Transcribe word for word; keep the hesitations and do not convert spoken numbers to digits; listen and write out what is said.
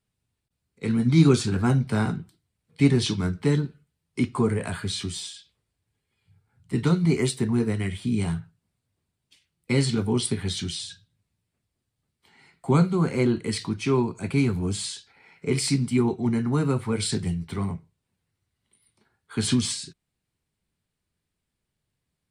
El mendigo se levanta, tira su mantel y corre a Jesús. ¿De dónde esta nueva energía? Es la voz de Jesús. Cuando él escuchó aquella voz, él sintió una nueva fuerza dentro. Jesús